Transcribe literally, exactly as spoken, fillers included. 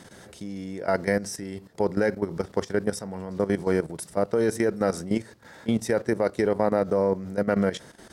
agencji podległych bezpośrednio samorządowi województwa. To jest jedna z nich. Inicjatywa kierowana do M M S